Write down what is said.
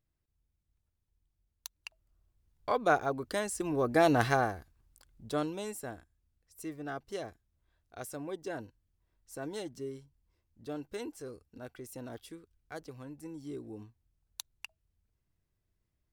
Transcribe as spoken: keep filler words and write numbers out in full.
Oba agokansi mu wɔ Ghana ha. John Mensa, Stephen Appiah, Asamoah Gyan, Samia J, John Pentel na Christian Atsu agye hɔn din yie wɔ mu.